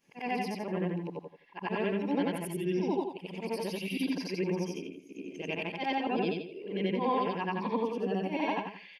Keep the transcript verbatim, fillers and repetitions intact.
sur le même niveau. Alors, le niveau, c'est le jour. Et je pense que ça suffit parce que bon, c'est la capitale, vous voyez. Honnêtement, il y a rarement de choses à faire.